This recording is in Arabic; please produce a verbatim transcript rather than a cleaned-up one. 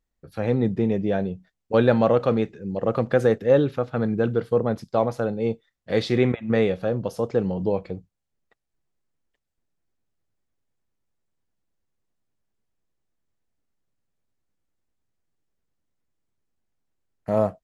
فهمني الدنيا دي يعني. ولا لما الرقم يت... لما الرقم كذا يتقال فافهم ان ده البرفورمانس بتاعه مثلا ايه، عشرين من مية، فاهم؟ بسط لي الموضوع كده. اه.